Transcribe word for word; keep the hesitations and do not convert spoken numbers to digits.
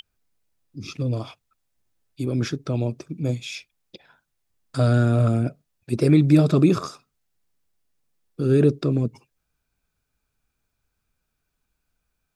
مش لونها أحمر، يبقى مش الطماطم. ماشي. آه بيتعمل بيها طبيخ غير الطماطم.